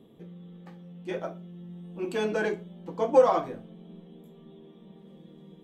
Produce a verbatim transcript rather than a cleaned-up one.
कि उनके अंदर एक तकब्बुर आ गया।